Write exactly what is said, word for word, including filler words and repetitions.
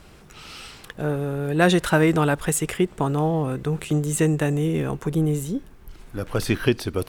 Euh, là, j'ai travaillé dans la presse écrite pendant euh, donc une dizaine d'années en Polynésie. La presse écrite, c'est pas